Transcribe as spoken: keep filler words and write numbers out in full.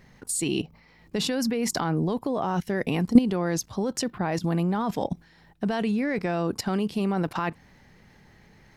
Let's see. The show's based on local author Anthony Doerr's Pulitzer Prize-winning novel. About a year ago, Tony came on the podcast